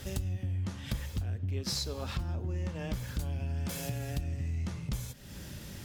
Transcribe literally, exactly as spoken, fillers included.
there. I get so hot when I cry.